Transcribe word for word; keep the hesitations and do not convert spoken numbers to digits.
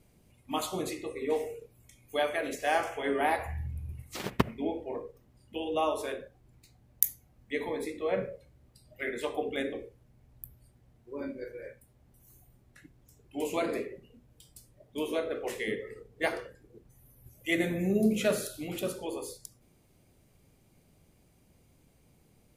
más jovencito que yo. Fue a Afganistán, fue a Irak, anduvo por todos lados él. Bien jovencito él, regresó completo. Buen guerrero. Tuvo suerte, tuvo suerte porque ya, tienen muchas, muchas cosas.